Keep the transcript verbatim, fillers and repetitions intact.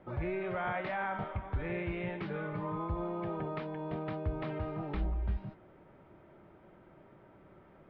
Well, here I am playing the role.